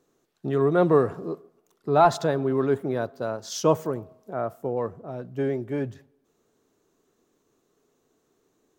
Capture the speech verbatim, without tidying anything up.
And you'll remember last time we were looking at uh, suffering uh, for uh, doing good.